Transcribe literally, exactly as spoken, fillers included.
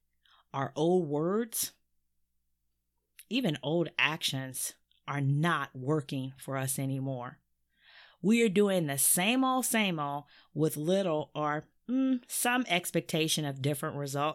our old words, even old actions are not working for us anymore. We are doing the same old, same old with little or mm, some expectation of different results.